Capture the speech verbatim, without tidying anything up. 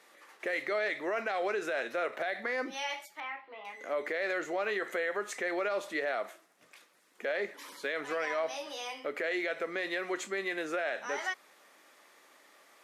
Okay, go ahead. Run now. What is that? Is that a Pac-Man? Yeah, it's Pac-Man. Okay, there's one of your favorites. Okay, what else do you have? Okay, Sam's I running off. Minion. Okay, you got the Minion. Which Minion is that? That's